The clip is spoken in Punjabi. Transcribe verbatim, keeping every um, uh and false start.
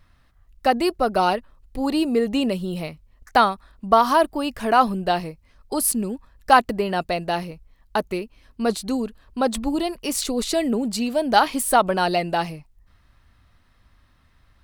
ਕਦੇ ਪਗਾਰ ਪੂਰੀ ਮਿਲਦੀ ਨਹੀਂ ਹੈ ਤਾਂ ਬਾਹਰ ਕੋਈ ਖੜ੍ਹਾ ਹੁੰਦਾ ਹੈ, ਉਸ ਨੂੰ ਕੱਟ ਦੇਣਾ ਪੈਂਦਾ ਹੈ ਅਤੇ ਮਜ਼ਦੂਰ ਮਜਬੂਰਨ ਇਸ ਸ਼ੋਸ਼ਣ ਨੂੰ ਜੀਵਨ ਦਾ ਹਿੱਸਾ ਬਣਾ ਲੈਂਦਾ ਹੈ।